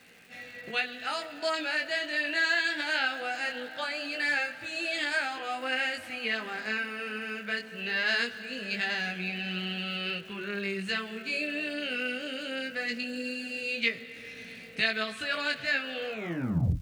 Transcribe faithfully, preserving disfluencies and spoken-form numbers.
والأرض مددناها وألقينا فيها رواسي وأنبتنا فيها من كل زوج بهيج تبصرة